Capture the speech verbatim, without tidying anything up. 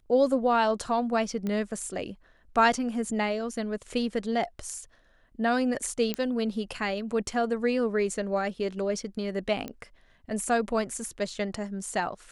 All the while Tom waited nervously, biting his nails and with fevered lips, knowing that Stephen, when he came, would tell the real reason why he had loitered near the bank, and so point suspicion to himself.